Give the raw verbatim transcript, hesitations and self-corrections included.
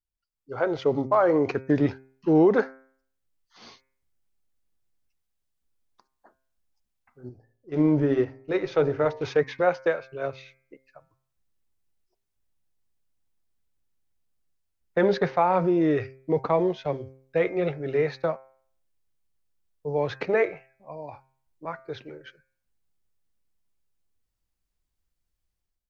Johannes Åbenbaring, kapitel otte. Men inden vi læser de første seks vers der, så lad os bede sammen. Himmelske Far, vi må komme som Daniel, vi læste om, på vores knæ og magtesløse.